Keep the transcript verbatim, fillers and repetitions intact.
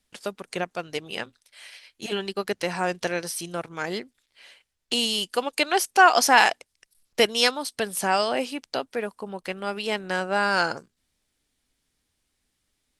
abierto porque era pandemia y el único que te dejaba entrar así normal. Y como que no está, o sea, teníamos pensado Egipto, pero como que no había nada